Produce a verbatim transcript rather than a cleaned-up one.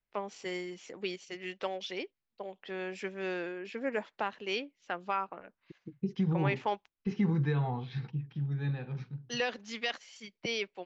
Bon, c'est, c'est- oui, c'est du danger. Donc, euh, je veux, je veux leur parler, savoir euh, Qu'est-ce qui comment ils vous, font qu'est-ce qui vous dérange? Qu'est-ce qui vous énerve? leur diversité. Pour